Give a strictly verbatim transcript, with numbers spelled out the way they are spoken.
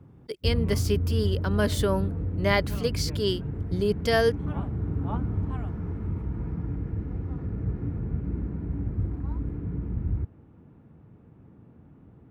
ꯏꯟ ꯗ city ꯑꯃꯁꯨꯡ ꯅꯦꯠꯐ꯭ꯂꯤꯛꯁꯀꯤ little